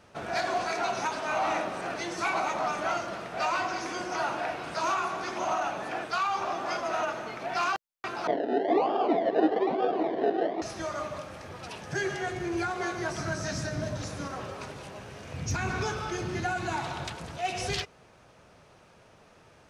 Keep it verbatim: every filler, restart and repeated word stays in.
istiyorum. Türkiye dünya medyasına seslenmek istiyorum. Çarpık bilgilerle eksik